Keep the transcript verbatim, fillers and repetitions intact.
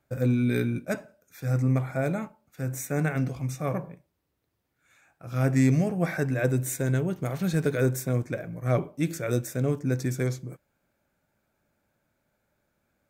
الأب في هذه المرحلة في هذه السنة عنده خمسة وأربعين، غادي يمر واحد العدد السنوات ما عرفناش هذاك عدد السنوات العمر، هاو إكس عدد السنوات التي سيصبح